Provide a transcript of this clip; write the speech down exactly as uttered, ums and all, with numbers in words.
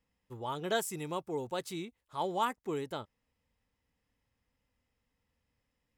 वांगडा सिनेमा पळोवपाची हांव वाट पळयतां.